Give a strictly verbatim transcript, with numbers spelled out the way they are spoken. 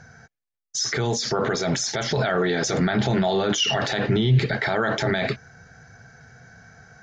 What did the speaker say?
Skills represent special areas of mental knowledge or technique a character may